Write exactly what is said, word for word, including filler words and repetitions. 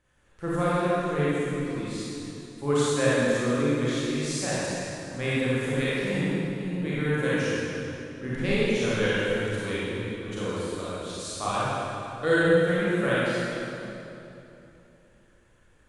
Provided I pray for the police, force them to relinquish the ascent, make them forget him in bigger adventure, repay each other for his wig, which always flourished spy, earn thirty francs.